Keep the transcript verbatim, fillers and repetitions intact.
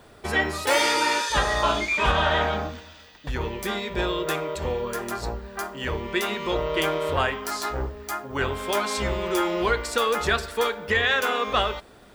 And say we're tough on crime. You'll be building toys, you'll be booking flights. We'll force you to work, so just forget about